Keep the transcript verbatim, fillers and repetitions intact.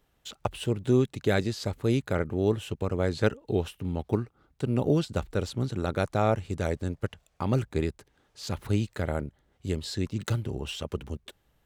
افسردہ تکیاز صفٲیی کرن وول سپروایزر اوس نہٕ مۄکُل تہٕ نہ اوس دفترس منٛز لگاتار ہدایتن پیٹھ عمل کٔرتھ صفٲیی کران ییٚمہ سۭتۍ یہ گندٕ اوس سپُدمت۔